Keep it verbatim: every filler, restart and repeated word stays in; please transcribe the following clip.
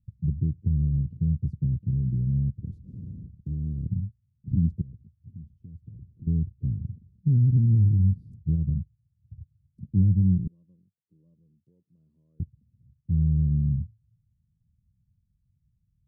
the big guy on campus back in Indianapolis. Um, he's great. He's just a good guy. Robin Williams, love him. Love him, love him, love him. Broke my heart. Um,